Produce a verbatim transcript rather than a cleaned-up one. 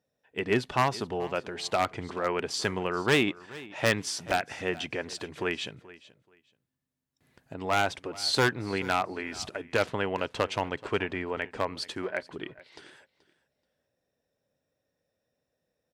It is possible that their stock can grow at a similar rate, hence that hedge against inflation. And last but certainly not least, I definitely want to touch on liquidity when it comes to equity.